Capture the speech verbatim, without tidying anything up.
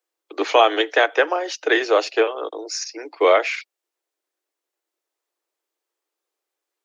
O do Flamengo tem até mais três, eu acho que é uns cinco, eu acho.